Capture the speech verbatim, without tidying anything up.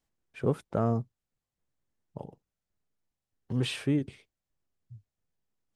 شفت اه. أو- مش فيل.